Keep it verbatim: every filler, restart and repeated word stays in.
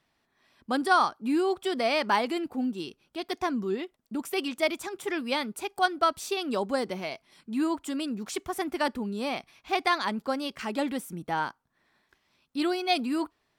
먼저 뉴욕주 내 맑은 공기, 깨끗한 물, 녹색 일자리 창출을 위한 채권법 시행 여부에 대해 뉴욕 주민 육십 퍼센트가 동의해 해당 안건이 가결됐습니다. 이로 인해 뉴욕